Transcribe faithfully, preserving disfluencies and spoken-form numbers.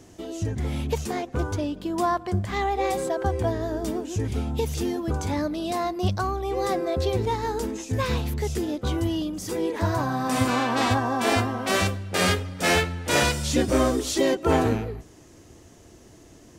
If I could take you up in paradise up above, if you would tell me I'm the only one that you love, life could be a dream, sweetheart. Shaboom, shaboom.